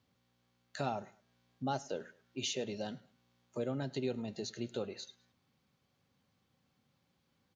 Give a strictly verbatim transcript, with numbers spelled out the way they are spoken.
Carr, Mather y Sheridan fueron anteriormente escritores.